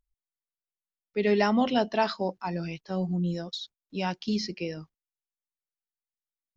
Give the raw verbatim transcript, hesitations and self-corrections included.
Pero el amor la trajo a los Estados Unidos y aquí se quedó.